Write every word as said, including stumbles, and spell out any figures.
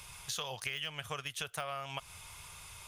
eso, o que ellos, mejor dicho, estaban más